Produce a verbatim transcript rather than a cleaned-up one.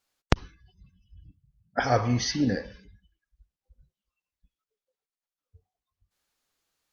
Have you seen it?